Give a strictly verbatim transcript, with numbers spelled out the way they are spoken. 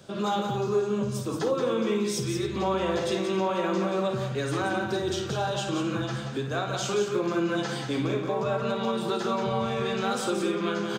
На хвилину з тобою мій світ, моя тінь, моя мила. Я знаю, ти чекаєш мене, біда на швидко мене. І ми повернемось додому, і війна собі в мене.